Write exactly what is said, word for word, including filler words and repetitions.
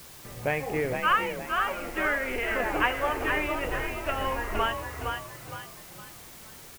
Thank you. Thank I you. love durian. I love durian so much. much.